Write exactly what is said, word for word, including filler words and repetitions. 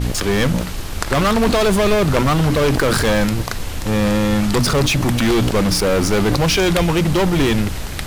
עשרים. גם לנו מותר לבלות, גם לנו מותר להתקרחן. לא צריך להיות שיפוטיות בנושא הזה, וכמו שגם ריק דובלין